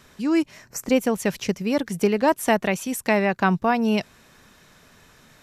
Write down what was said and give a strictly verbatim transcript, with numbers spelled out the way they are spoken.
Юй встретился в четверг с делегацией от российской авиакомпании